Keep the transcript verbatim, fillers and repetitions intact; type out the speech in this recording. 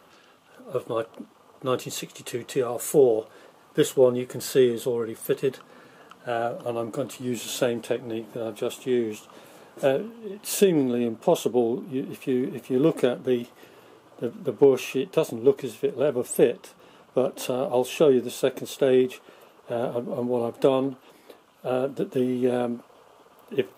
of my nineteen sixty-two T R four. This one you can see is already fitted, uh, and I'm going to use the same technique that I've just used. Uh, it's seemingly impossible. You, if you if you look at the, the the bush, it doesn't look as if it'll ever fit. But uh, I'll show you the second stage uh, and, and what I've done. Uh, that the um, if